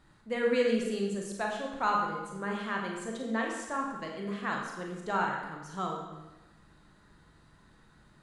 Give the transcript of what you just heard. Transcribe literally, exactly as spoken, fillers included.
There really seems a special providence in my having such a nice stock of it in the house when his daughter comes home.